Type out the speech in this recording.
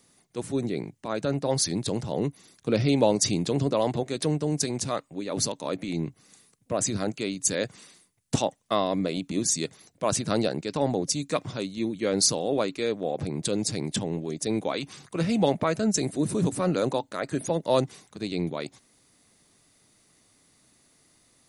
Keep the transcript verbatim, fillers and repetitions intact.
都歡迎拜登當選總統。佢哋希望前總統特朗普嘅中東政策會有所改變。巴勒斯坦記者托亞美表示，巴勒斯坦人嘅當務之急係要讓所謂嘅和平進程重回正軌。佢哋希望拜登政府恢復翻兩國解決方案。佢哋認為